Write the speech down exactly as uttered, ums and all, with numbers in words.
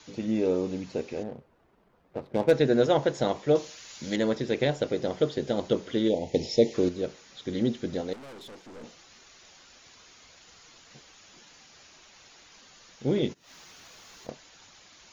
Je t'ai dit euh, au début de sa carrière. Parce qu'en fait, Eden Hazard, en fait, c'est un flop, mais la moitié de sa carrière, ça n'a pas été un flop, c'était un top player, en fait, c'est ça qu'il faut se dire. Parce que limite, tu peux te dire Neymar, ils sont fous, hein. Oui,